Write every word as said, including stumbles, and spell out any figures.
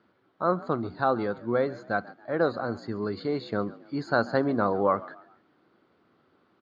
Anthony Elliott grades that "Eros and Civilization" is a seminal work.